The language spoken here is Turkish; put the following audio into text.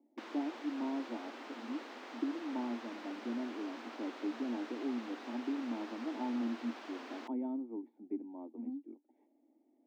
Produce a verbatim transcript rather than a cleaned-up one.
Şu an bir mağaza açtım. Benim mağazamdan genel olan içerikleri genelde oyunda şu an benim mağazamdan almanızı istiyorum. Yani ayağınız alışsın benim mağazama Hı-hı. istiyorum.